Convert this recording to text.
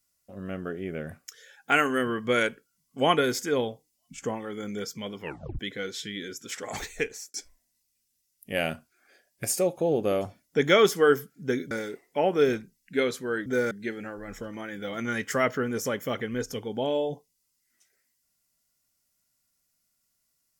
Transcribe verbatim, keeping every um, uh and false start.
I don't remember either. I don't remember, but Wanda is still stronger than this motherfucker because she is the strongest. Yeah. It's still cool, though. The ghosts were... the, the all the ghosts were the, giving her a run for her money, though. And then they trapped her in this, like, fucking mystical ball.